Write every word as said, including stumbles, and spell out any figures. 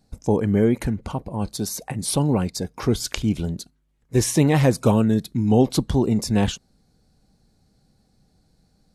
for American pop artist and songwriter Chris Cleveland. The singer has garnered multiple international